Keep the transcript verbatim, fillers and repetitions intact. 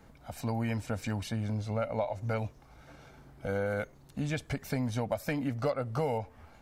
I flew with him for a few seasons, learnt a lot off Bill. Uh, you just pick things up. I think you've got to go